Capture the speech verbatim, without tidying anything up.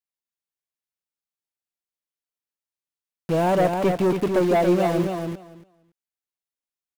यार एप्टीट्यूड की तैयारी में